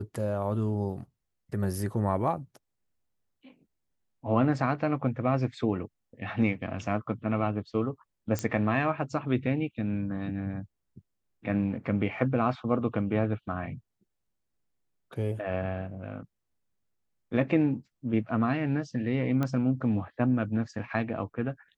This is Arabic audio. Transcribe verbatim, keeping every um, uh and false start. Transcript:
تقعدوا تمزيكوا مع بعض؟ هو انا ساعات انا كنت بعزف سولو يعني ساعات كنت انا بعزف سولو. بس كان معايا واحد صاحبي تاني كان كان كان بيحب العزف برضه، كان بيعزف معايا. اوكي. آه لكن بيبقى معايا الناس اللي هي ايه مثلا ممكن مهتمة بنفس الحاجة او كده،